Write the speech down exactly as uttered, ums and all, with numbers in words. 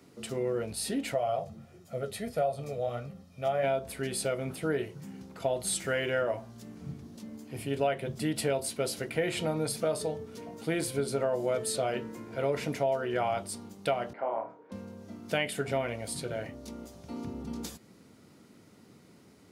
Tour and sea trial of a two thousand one Naiad three seventy-three called Straight Arrow. If you'd like a detailed specification on this vessel, please visit our website at ocean trawler yachts dot com. Thanks for joining us today.